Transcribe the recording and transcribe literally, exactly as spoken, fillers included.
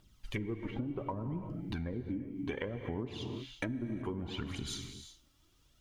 They represent the Army, the Navy, the Air Force, and the Diplomatic Services.